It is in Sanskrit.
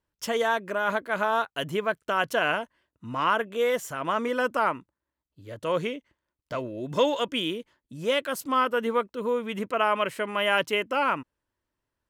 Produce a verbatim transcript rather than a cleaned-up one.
छायाग्राहकः अधिवक्ता च मार्गे सममिलताम्, यतो हि तौ उभौ अपि एकस्मात् अधिवक्तुः विधिपरामर्शं अयाचेताम्।